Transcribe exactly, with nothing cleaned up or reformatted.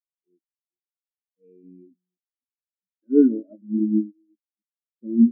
a journal of me